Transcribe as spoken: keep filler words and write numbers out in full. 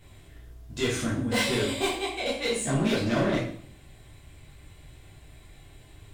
different with you. And we have known it